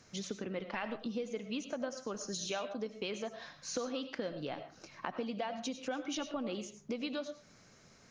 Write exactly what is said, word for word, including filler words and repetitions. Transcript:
de supermercado e reservista das forças de autodefesa Sohei Kamiya, apelidado de Trump japonês devido aos